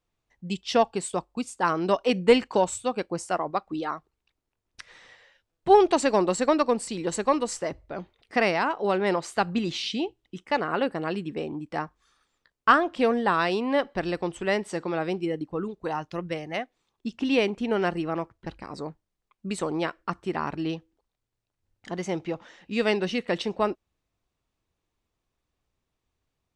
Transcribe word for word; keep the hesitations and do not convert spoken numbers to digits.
di ciò che sto acquistando e del costo che questa roba qui ha. Punto secondo, secondo consiglio, secondo step, crea o almeno stabilisci il canale o i canali di vendita. Anche online, per le consulenze come la vendita di qualunque altro bene, i clienti non arrivano per caso, bisogna attirarli. Ad esempio, io vendo circa il cinquanta